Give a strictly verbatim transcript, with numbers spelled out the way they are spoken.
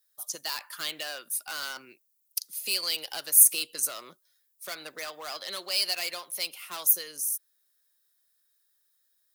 to that kind of um, feeling of escapism from the real world in a way that I don't think houses